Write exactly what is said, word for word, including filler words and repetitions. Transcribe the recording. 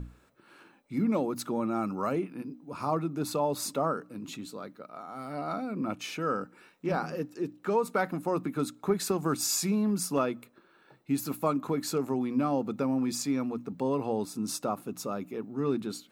you know what's going on, right? And how did this all start? And she's like, I'm not sure. Yeah, it, it goes back and forth because Quicksilver seems like he's the fun Quicksilver we know, but then when we see him with the bullet holes and stuff, it's like it really just